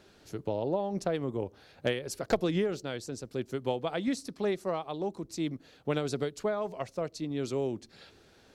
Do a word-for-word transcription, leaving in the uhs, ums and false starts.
football a long time ago. Uh, it's a couple of years now since I played football, but I used to play for a, a local team when I was about twelve or thirteen years old.